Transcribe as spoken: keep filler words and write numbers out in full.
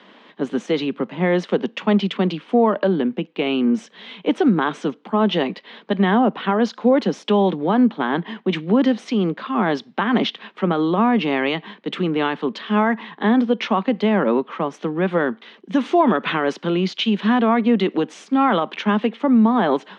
as the city prepares for the twenty twenty-four Olympic Games. It's a massive project, but now a Paris court has stalled one plan which would have seen cars banished from a large area between the Eiffel Tower and the Trocadero across the river. The former Paris police chief had argued it would snarl up traffic for miles